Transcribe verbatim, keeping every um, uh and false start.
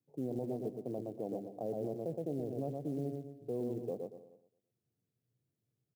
nie mogą wytrzymać w domu, a jednocześnie nie znosi mi był mi gość.